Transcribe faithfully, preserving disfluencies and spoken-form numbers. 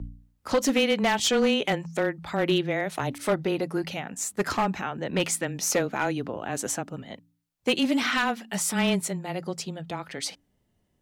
Cultivated naturally and third-party verified for beta-glucans, the compound that makes them so valuable as a supplement. They even have a science and medical team of doctors